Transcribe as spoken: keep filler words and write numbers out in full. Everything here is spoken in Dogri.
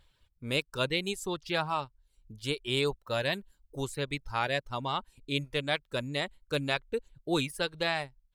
में कदें निं सोचेआ हा जे एह् उपकरण कुसै बी थाह्‌रै थमां इंटरनैट्ट कन्नै कनैक्ट होई सकदा ऐ।